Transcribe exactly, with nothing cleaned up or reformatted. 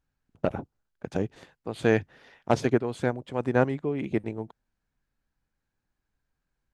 Nada, ¿cachai? Entonces hace que todo sea mucho más dinámico y que ningún